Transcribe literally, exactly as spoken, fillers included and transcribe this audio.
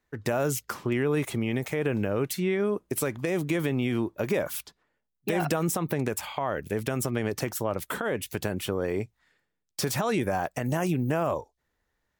does clearly communicate a no to you, it's like they've given you a gift. They've yeah. done something that's hard. They've done something that takes a lot of courage potentially to tell you that. And now you know.